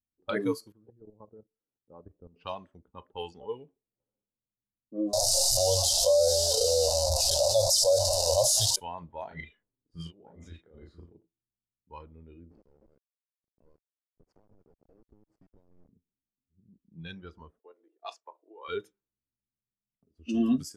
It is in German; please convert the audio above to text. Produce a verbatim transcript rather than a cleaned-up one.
Einkaufsversicherung hatte, da hatte ich dann Schaden von knapp tausend Euro. Und bei äh, den anderen zwei, die nur Haftpflicht waren, war eigentlich so an sich gar nicht so gut. War halt nur eine Riesensauerei. Aber das waren halt auch Autos, die waren, nennen wir es mal freundlich, Asbach uralt. Also schon mhm. so ein bisschen